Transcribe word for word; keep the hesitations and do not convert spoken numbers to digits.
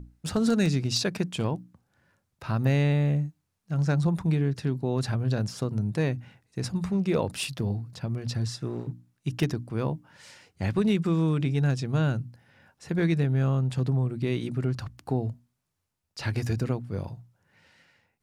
선선해지기 시작했죠. 밤에 항상 선풍기를 틀고 잠을 잤었는데 이제 선풍기 없이도 잠을 잘 수 있게 됐고요. 얇은 이불이긴 하지만 새벽이 되면 저도 모르게 이불을 덮고 자게 되더라고요.